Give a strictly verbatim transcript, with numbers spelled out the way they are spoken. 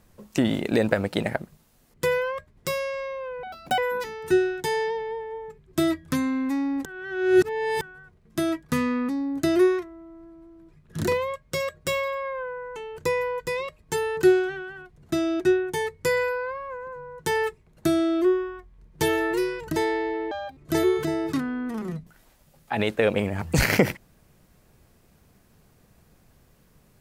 ที่เรียนไปเมื่อกี้นะครับอันนี้เติมเองนะครับ